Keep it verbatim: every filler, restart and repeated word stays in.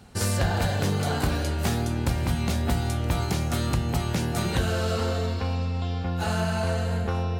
No, I